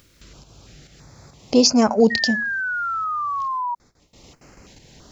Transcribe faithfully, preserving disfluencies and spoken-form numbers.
песня утки